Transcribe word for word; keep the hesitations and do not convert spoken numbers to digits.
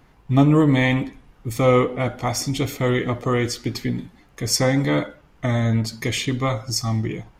None remain, though a passenger ferry operates between Kasenga and Kashiba, Zambia.